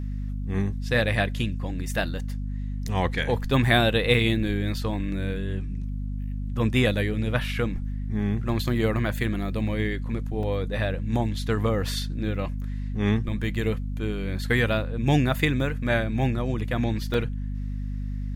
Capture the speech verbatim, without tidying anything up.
mm. så är det här King Kong istället. Okay. Och de här är ju nu en sån, de delar ju universum. Mm. De som gör de här filmerna, de har ju kommit på det här Monsterverse nu då. Mm. De bygger upp, ska göra många filmer med många olika monster.